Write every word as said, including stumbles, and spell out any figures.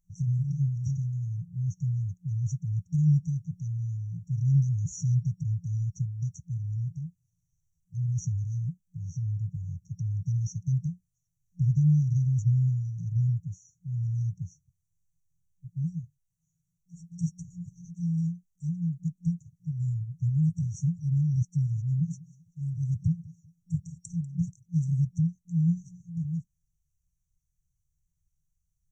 se va a dividir en esta velocidad electrónica que tiene corriendo a ciento treinta y ocho bits por minuto. Ahora se verá precisamente para que te mantengas atento, porque tiene errores muy erráticos, muy erráticos. ¿Ok? Después de algo en TikTok que me llamó la atención, hablando de estos dos nombres, el reggaetón, TikTok, el reggaetón, no es